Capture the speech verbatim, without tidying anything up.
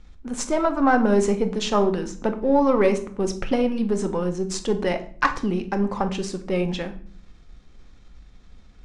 The stem of the mimosa hid the shoulders, but all the rest was plainly visible as it stood there, utterly unconscious of danger.